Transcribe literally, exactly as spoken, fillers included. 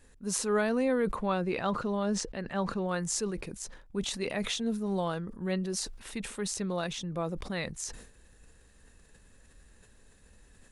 The cerealia require the alkalis and alkaline silicates, which the action of the lime renders fit for assimilation by the plants.